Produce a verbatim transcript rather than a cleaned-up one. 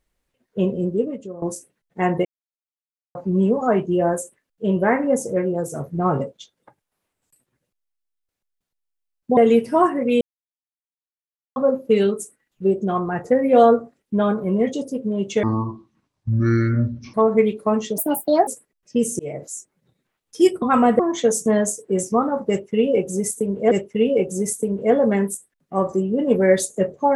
in individuals and the of new ideas in various areas of knowledge. Modality Tahiri novel fields with non-material, non-energetic nature, Tahiri consciousness fields, T C Fs. T Muhammad consciousness is one of the three existing, the three existing elements of the universe apart